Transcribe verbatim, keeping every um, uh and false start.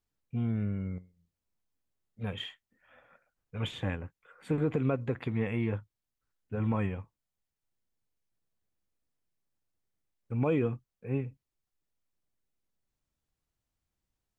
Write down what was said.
مم. ماشي. نمشيها لك. صيغة المادة الكيميائية للمية. المية ايه؟